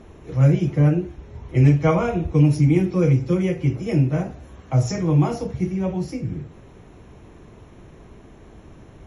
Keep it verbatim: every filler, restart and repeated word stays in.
radican en el cabal conocimiento de la historia que tienda a ser lo más objetiva posible.